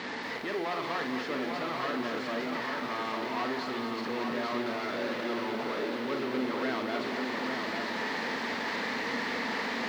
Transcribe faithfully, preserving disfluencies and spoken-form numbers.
He had a lot of heart. He showed a ton of heart in that fight. Um, obviously, he's going down, uh, you know, he wasn't winning a round. That's